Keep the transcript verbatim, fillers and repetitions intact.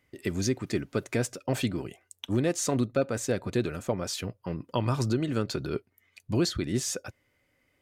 et vous écoutez le podcast Amphigouri. Vous n'êtes sans doute pas passé à côté de l'information. En, en mars deux mille vingt-deux, Bruce Willis a